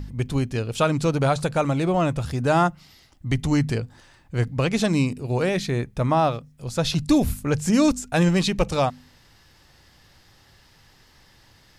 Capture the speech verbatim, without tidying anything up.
בטוויטר. אפשר למצוא את זה בהשטג קלמן ליברמן, את החידה בטוויטר. וברגע שאני רואה שתמר עושה שיתוף לציוץ, אני מבין שהיא פתרה.